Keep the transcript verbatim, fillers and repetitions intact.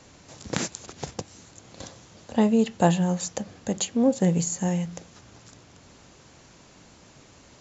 проверь пожалуйста почему зависает